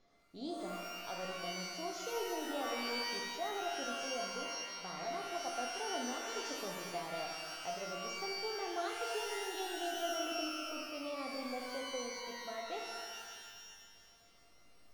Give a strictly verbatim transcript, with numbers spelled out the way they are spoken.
ಈಗ ಅವರು ತನ್ನ ಸೋಷಿಯಲ್ ಮೀಡಿಯಾದಲ್ಲಿ ಕಿಚ್ಚ ಅವರ ಕುರಿತು ಒಂದು ಭಾವನಾತ್ಮಕ ಪತ್ರವನ್ನು ಹಂಚಿಕೊಂಡಿದ್ದಾರೆ. ಅದರ ಬಗ್ಗೆ ಸಂಪೂರ್ಣ ಮಾಹಿತಿಯನ್ನು ನಿಮಗೆ ಈ ವಿಡಿಯೋದಲ್ಲಿ ತಿಳಿಸಿಕೊಡ್ತೀನಿ. ಆದ್ದರಿಂದ ಸ್ಟೆಪ್ ಸ್ಕಿಪ್ ಮಾಡದೆ